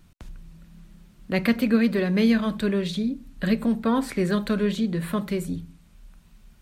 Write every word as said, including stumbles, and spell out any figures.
La catégorie de la meilleure anthologie récompense les anthologies de fantasy.